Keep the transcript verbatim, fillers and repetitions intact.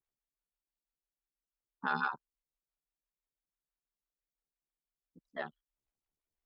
हाँ, हाँ। अच्छा।